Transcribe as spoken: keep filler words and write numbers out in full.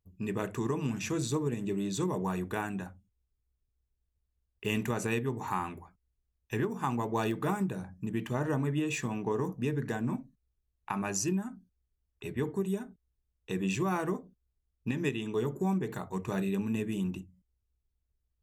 nibatuura omu nshozi z'oburengye bw'eizooba bwa Uganda. Entwaza y'ebyobuhangwa. Ebyobuhangwa bwa Uganda nibitwariramu ebyeshongoro by'ebigano, amazina, ebyokurya, ebijwaro n'emiringo y'okwombeka otwariremu n'ebindi.